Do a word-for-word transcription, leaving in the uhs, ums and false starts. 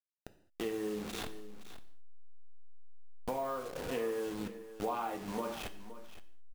is far and wide much